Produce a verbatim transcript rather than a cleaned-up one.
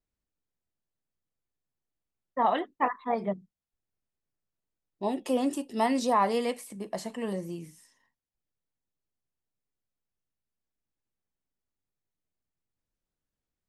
هقولك على حاجة. ممكن انتي تمنجي عليه لبس بيبقى شكله لذيذ.